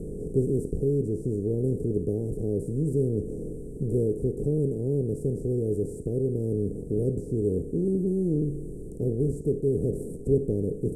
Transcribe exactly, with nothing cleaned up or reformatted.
This, this page where she's running through the bathhouse using the Krakoan arm essentially as a Spider-Man web shooter. Mm-hmm. I wish that they had flipped on it.